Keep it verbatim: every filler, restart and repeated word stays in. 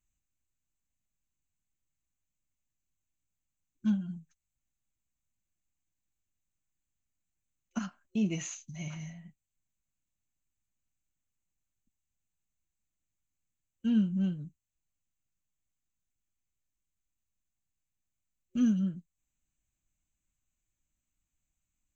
うん。あ、いいですね。うんうん。うんうん。